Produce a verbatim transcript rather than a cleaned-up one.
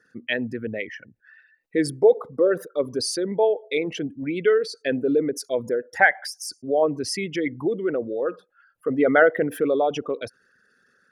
and divination. His book, Birth of the Symbol, Ancient Readers and the Limits of Their Texts, won the C J Goodwin Award from the American Philological Association